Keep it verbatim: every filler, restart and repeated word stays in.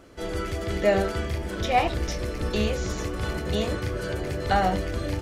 The cat is in a